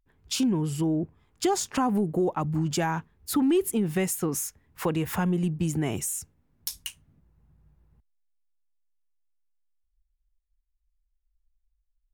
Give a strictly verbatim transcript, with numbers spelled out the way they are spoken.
Chinonso just travel go Abuja to meet investors for their family business.